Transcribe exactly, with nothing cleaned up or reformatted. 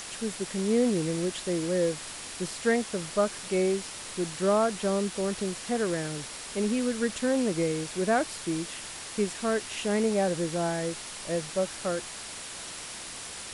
'Twas the communion in which they lived. The strength of Buck's gaze would draw John Thornton's head around, and he would return the gaze without speech, his heart shining out of his eyes as Buck's heart